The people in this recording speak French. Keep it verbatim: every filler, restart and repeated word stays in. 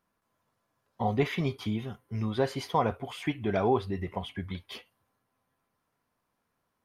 En définitive, nous assistons à la poursuite de la hausse des dépenses publiques.